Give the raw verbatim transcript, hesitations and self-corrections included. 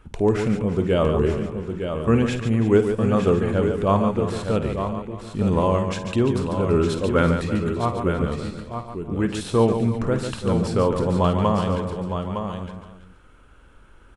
portion of the gallery furnished me with another hebdomadal study in large gilt letters of antique awkwardness, which so impressed themselves on my mind